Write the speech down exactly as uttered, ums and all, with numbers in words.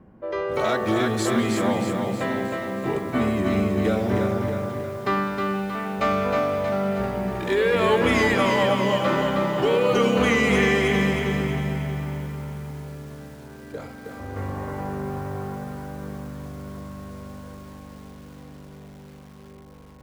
I guess we all what we ain't got. Yeah, we all what we ain't got.